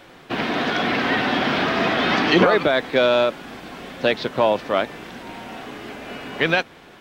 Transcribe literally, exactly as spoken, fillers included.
Graybeck uh, takes a call strike. In that